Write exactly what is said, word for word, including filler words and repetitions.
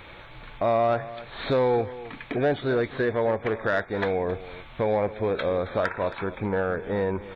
Uh, so, eventually, like say if I want to put a Kraken or if I want to put a Cyclops or a Chimera in,